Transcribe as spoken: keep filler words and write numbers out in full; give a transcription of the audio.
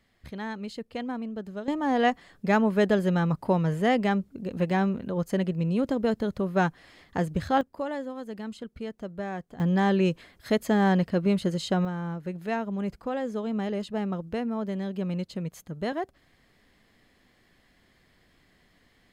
מבחינה, מי שכן מאמין בדברים האלה, גם עובד על זה מהמקום הזה, גם, וגם רוצה נגיד מיניות הרבה יותר טובה. אז בכלל כל האזור הזה, גם של פי הטבעת, אנלי, חץ הנקבים שזה שם, וההרמונית, כל האזורים האלה, יש בהם הרבה מאוד אנרגיה מינית שמצטברת.